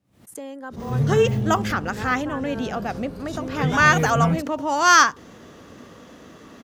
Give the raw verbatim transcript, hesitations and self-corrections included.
เฮ้ยลองถามราคาให้น้องหน่อยดิเอาแบบไม่ไม่ต้องแพงมากแต่เอาร้องเพลงเพราะๆอ่ะ